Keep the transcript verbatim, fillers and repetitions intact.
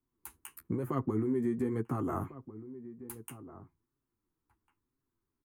Mẹ́fà pẹ̀lú méje jẹ́ mẹ́tàlá.